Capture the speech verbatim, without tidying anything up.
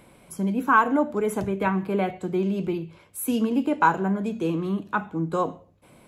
di farlo, oppure se avete anche letto dei libri simili che parlano di temi appunto